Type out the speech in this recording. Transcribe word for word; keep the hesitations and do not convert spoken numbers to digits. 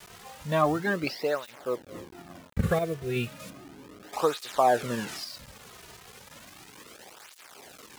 Now, we're going to be sailing for probably close to five minutes.